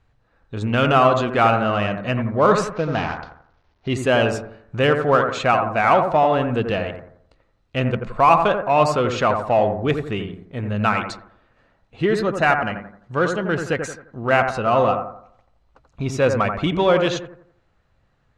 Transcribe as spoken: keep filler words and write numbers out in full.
There's no knowledge of God in the land. And worse than that, he says, therefore shalt thou fall in the day, and the prophet also shall fall with thee in the night. Here's what's happening. Verse number six wraps it all up. He says, my people are just